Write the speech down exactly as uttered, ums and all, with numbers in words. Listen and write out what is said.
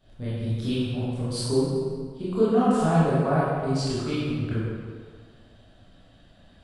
When he came home from school, he could not find a quiet place to creep into.